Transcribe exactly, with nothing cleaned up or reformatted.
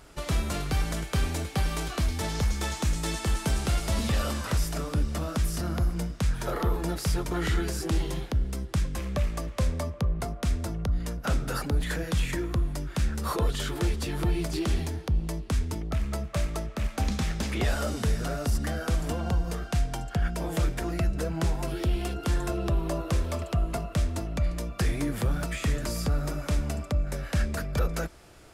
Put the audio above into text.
Я простой пацан, ровно все по жизни. Отдохнуть хочу, хочешь выйти, выйди. Пьяный разговор, выпил и домой. Ты вообще сам кто так?